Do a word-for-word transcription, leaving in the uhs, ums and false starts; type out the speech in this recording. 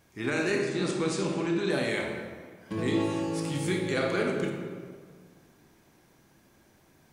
Et l'index vient se coincer entre les deux derrière. Et ce qui fait, et après le petit